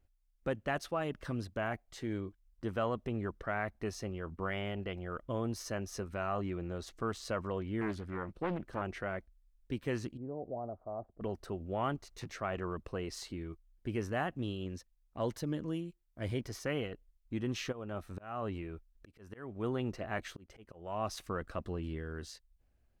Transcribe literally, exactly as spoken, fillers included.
But that's why it comes back to developing your practice and your brand and your own sense of value in those first several years of your employment contract, because you don't want a hospital to want to try to replace you, because that means ultimately, I hate to say it, you didn't show enough value, because they're willing to actually take a loss for a couple of years